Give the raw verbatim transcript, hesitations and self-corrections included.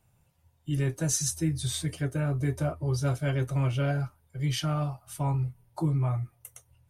Il est assisté du secrétaire d'État aux Affaires étrangères Richard von Kuhlmann.